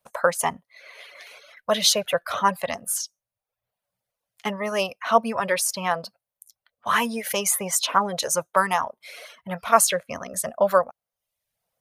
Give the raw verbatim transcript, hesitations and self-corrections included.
person? What has shaped your confidence? And really help you understand why you face these challenges of burnout and imposter feelings and overwhelm.